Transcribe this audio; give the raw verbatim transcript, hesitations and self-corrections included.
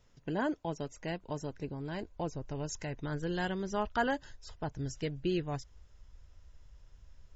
bilan Ozod Skype, Ozodlik onlayn, Ozod ovoz Skype manzillarimiz orqali suhbatimizga bevosita